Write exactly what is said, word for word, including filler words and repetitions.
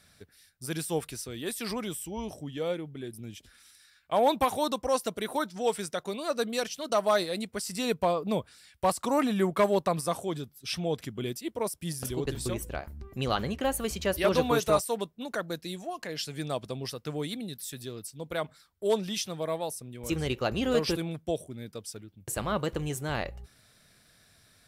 зарисовки свои. Я сижу, рисую, хуярю, блядь, значит. А он, походу, просто приходит в офис такой, ну, надо мерч, ну, давай. Они посидели, по, ну, поскроллили, у кого там заходят шмотки, блядь, и просто пиздили. Вот и все. Быстро. Милана Некрасова сейчас Я тоже думаю, это особо, ну, как бы это его, конечно, вина, потому что от его имени это все делается, но прям он лично воровал, сомневаюсь. Активно рекламирует. Потому что ему похуй на это абсолютно. Сама об этом не знает.